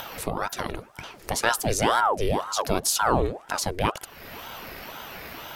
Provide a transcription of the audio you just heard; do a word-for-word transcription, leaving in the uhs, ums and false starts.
Verurteilung. Das heißt, wir sehen die Situation als Objekt